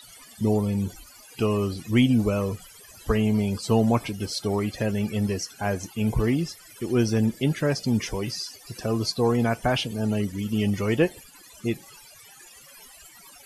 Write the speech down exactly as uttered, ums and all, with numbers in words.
Nolan does really well framing so much of the storytelling in this as inquiries. It was an interesting choice to tell the story in that fashion, and I really enjoyed it. It